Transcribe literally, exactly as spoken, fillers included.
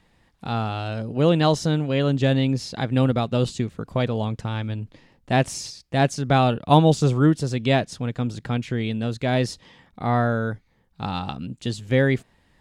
Uh, Willie Nelson, Waylon Jennings, I've known about those two for quite a long time, and that's that's about almost as roots as it gets when it comes to country, and those guys are um, just very